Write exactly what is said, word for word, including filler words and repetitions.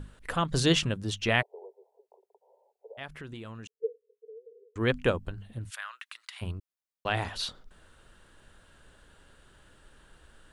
The composition of this jacket was after the owner's ripped open and found to contain glass.